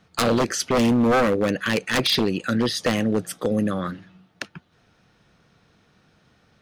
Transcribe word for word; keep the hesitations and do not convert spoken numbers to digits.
I'll explain more when I actually understand what's going on.